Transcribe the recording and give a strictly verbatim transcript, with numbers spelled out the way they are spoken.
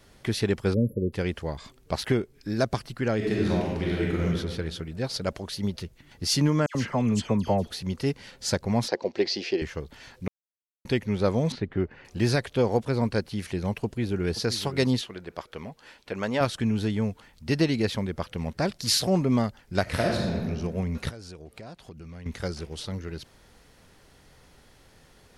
que si elle est présente sur le territoire. Parce que la particularité des entreprises de l'économie sociale et solidaire, c'est la proximité. Et si nous-mêmes, quand nous ne sommes pas en proximité, ça commence à complexifier les choses. Donc, la volonté que nous avons, c'est que les acteurs représentatifs, les entreprises de l'E S S s'organisent sur les départements, de telle manière à ce que nous ayons des délégations départementales qui seront demain la C R E S. Donc nous aurons une C R E S zéro quatre, demain une C R E S zéro cinq, je l'espère.